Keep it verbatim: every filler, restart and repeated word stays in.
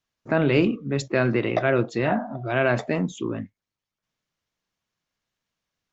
Stanley beste aldera igarotzea galarazten zuen.